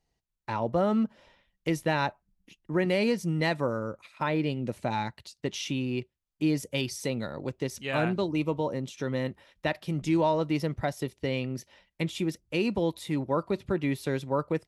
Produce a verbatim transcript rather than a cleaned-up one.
album is that Renee is never hiding the fact that she is a singer with this yeah. unbelievable instrument that can do all of these impressive things. And she was able to work with producers, work with